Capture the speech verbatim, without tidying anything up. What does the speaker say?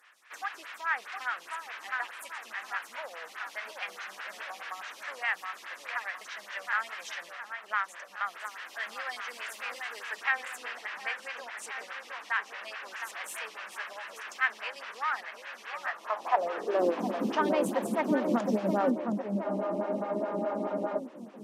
twenty-five pounds, and that's sixteen pounds more than the engine in the Bombard two M, the current edition, the nine edition, last month. The new engine is fused with kerosene and liquid oxygen that enables a savings of almost ten million yuan in that propeller. China is the second country in the world.